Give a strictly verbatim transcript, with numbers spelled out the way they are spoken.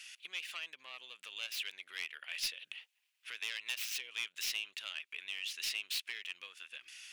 You may find a model of the lesser and the greater, I said, for they are necessarily of the same type, and there is the same spirit in both of them.